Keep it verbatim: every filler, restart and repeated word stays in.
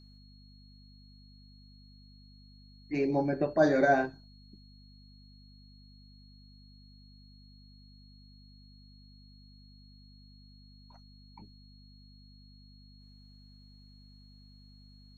Sí, momentos para llorar.